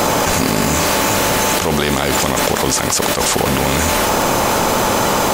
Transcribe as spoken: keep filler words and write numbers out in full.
problémájuk van, akkor hozzánk szoktak fordulni.